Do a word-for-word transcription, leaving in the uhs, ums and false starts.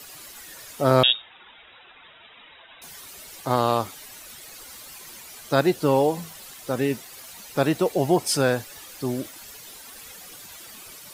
Uh, a tady to, tady, tady to ovoce, tu